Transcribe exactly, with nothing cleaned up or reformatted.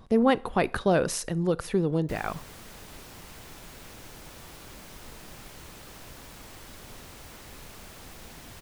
They went quite close and looked through the window.